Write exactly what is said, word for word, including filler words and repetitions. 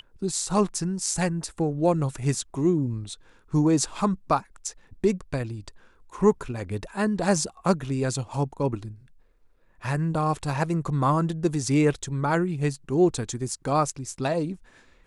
the Sultan sent for one of his grooms, who is humpbacked, big-bellied, crook-legged, and as ugly as a hobgoblin. And after having commanded the vizier to marry his daughter to this ghastly slave,